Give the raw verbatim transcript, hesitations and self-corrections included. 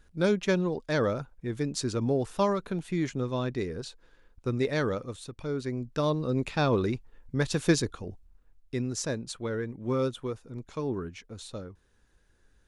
No general error evinces a more thorough confusion of ideas than the error of supposing Donne and Cowley metaphysical, in the sense wherein Wordsworth and Coleridge are so.